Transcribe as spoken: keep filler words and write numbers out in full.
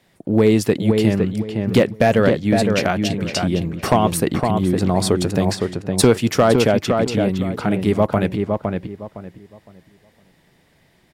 ways that you, ways can, that you can get better get at using ChatGPT and, and prompts that you prompts can use and all sorts of things. So if you tried so ChatGPT and you kind of gave up on it, gave up on it, gave up on it, gave up on it, gave up on it.